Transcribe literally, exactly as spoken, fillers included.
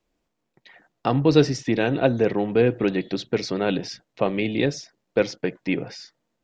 Ambos asistirán al derrumbe de proyectos personales, familias, perspectivas.